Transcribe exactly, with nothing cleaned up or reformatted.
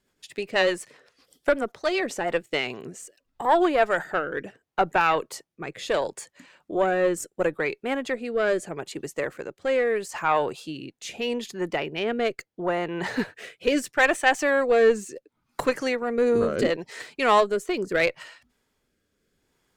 because from the player side of things, all we ever heard about Mike Shildt was what a great manager he was, how much he was there for the players, how he changed the dynamic when his predecessor was quickly removed, right. and, you know, all of those things, right?